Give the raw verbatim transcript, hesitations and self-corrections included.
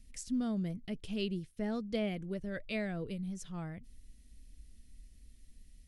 next moment, Akkadi fell dead with her arrow in his heart.